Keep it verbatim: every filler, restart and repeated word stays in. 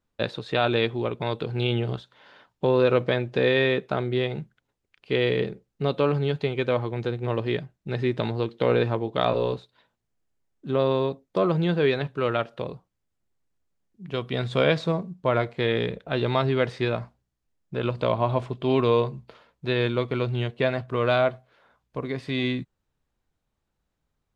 redes sociales, jugar con otros niños, o de repente también que no todos los niños tienen que trabajar con tecnología. Necesitamos doctores, abogados, lo, todos los niños debían explorar todo. Yo pienso eso para que haya más diversidad de los trabajos a futuro, de lo que los niños quieran explorar, porque si